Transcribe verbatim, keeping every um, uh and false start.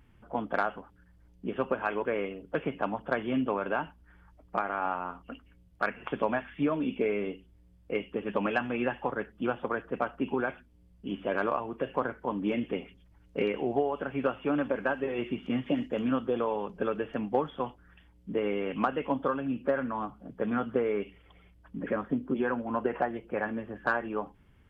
contratos. Y eso pues algo que, pues, que estamos trayendo, ¿verdad? Para, para que se tome acción y que este, se tomen las medidas correctivas sobre este particular y se hagan los ajustes correspondientes. Eh, hubo otras situaciones, ¿verdad?, de deficiencia en términos de, lo, de los desembolsos, de más de controles internos, en términos de, de que no se incluyeron unos detalles que eran necesarios